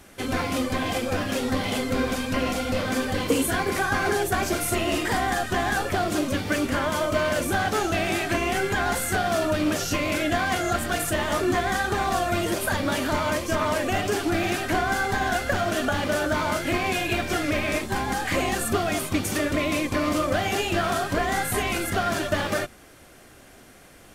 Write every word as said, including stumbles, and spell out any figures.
These are the colors I should see. Purple comes in different colors. I believe in a sewing machine. I lost myself. Memories inside my heart are there to read. Color coded by the love he gave to me. His voice speaks to me through the radio. Pressing spot of pepper.